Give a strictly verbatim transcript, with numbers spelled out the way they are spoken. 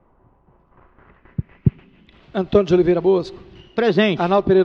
Antônio de Oliveira Bosco. Presente. Arnaldo Pereira